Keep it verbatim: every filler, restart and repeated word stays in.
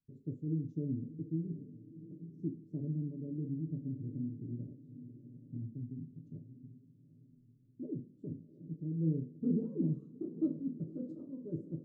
questo solo incendio e quindi sì, sarebbe un modello di vita completamente diverso. Sono convinto, cioè. Beh, insomma, si potrebbe... Proviamo! Facciamo questo.